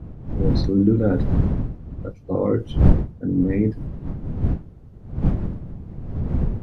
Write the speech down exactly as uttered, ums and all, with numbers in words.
was Lulad at large and made